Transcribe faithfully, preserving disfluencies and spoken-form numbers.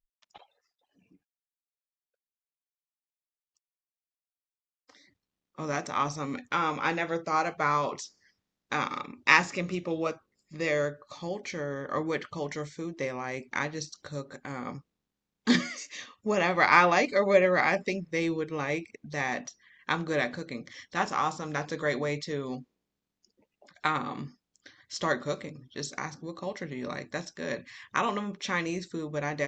Oh, that's awesome. Um, I never thought about um, asking people what their culture or which culture food they like. I just cook um, whatever I like or whatever I think they would like that I'm good at cooking. That's awesome. That's a great way to um, start cooking. Just ask what culture do you like? That's good. I don't know Chinese food, but I